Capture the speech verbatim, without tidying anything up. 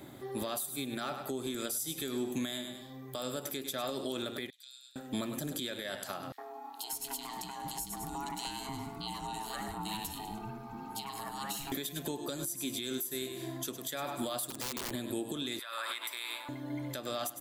वासुकी नाग को ही रस्सी के रूप में पर्वत के चारों ओर लपेटकर मंथन किया गया था। कृष्ण को कंस की जेल से चुपचाप वासुदेव उन्हें गोकुल ले जा रहे थे, तब रास्ते